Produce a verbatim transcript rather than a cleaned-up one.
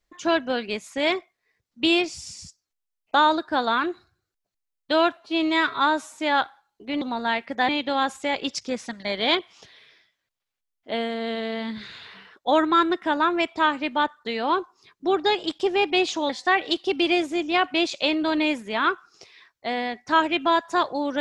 çöl bölgesi, bir dağlık alan, dört yine Asya, Güneydoğu arkadaşlar, Güneydoğu Asya iç kesimleri, ee, ormanlık alan ve tahribat diyor. Burada iki ve beş olmuşlar. iki Brezilya, beş Endonezya. Ee, tahribata uğrayan